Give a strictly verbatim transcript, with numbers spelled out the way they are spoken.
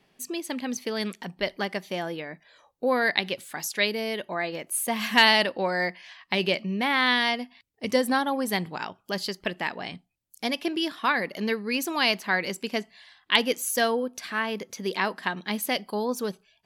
It's me sometimes feeling a bit like a failure, or I get frustrated, or I get sad, or I get mad. It does not always end well. Let's just put it that way. And it can be hard. And the reason why it's hard is because I get so tied to the outcome. I set goals with